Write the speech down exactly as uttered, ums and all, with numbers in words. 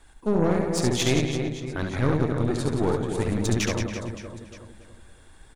"All right," said she, and held up a bit of wood for him to chop.